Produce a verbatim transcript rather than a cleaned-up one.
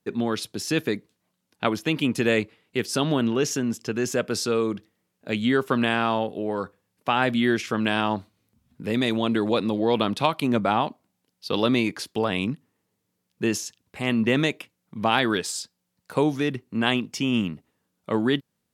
bit more specific, I was thinking today, if someone listens to this episode a year from now or five years from now, they may wonder what in the world I'm talking about. So let me explain. This pandemic virus, covid nineteen, orig-